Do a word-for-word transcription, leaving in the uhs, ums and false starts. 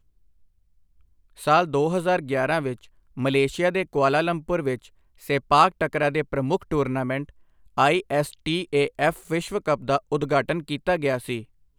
ਸਾਲ ਦੋ ਹਜ਼ਾਰ ਗਿਆਰਾਂ ਵਿੱਚ ਮਲੇਸ਼ੀਆ ਦੇ ਕੁਆਲਾਲੰਪੁਰ ਵਿੱਚ ਸੇਪਾਕ ਟਕਰਾ ਦੇ ਪ੍ਰਮੁੱਖ tournament I S T A F ਵਿਸ਼ਵ ਕੱਪ ਦਾ ਉਦਘਾਟਨ ਕੀਤਾ ਗਿਆ ਸੀ।